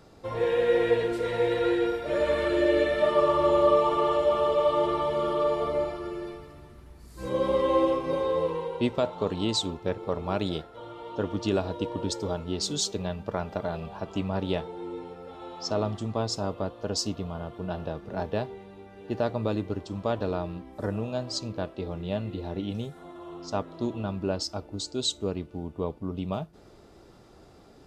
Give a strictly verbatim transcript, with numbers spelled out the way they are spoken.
Vivat Cor Jesu per Cor Mariae. Terpujilah hati kudus Tuhan Yesus dengan perantaraan hati Maria. Salam jumpa sahabat Tersi dimanapun Anda berada. Kita kembali berjumpa dalam Renungan Singkat Dehonian di hari ini, Sabtu enam belas Agustus dua ribu dua puluh lima.